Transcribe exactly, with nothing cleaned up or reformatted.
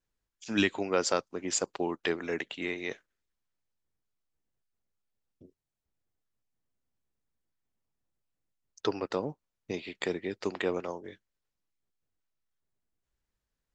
लिखूंगा साथ में कि सपोर्टिव लड़की है ये। तुम बताओ, एक एक करके तुम क्या बनाओगे?